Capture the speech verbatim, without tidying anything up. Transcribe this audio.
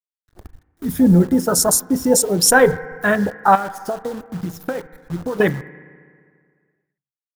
If you notice a suspicious website and are certain it is fake, report them.